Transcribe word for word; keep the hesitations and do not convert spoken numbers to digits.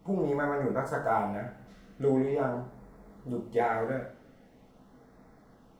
พรุ่งนี้มันมันอยู่ราชการนะรู้หรือยังหยุดยาวด้วย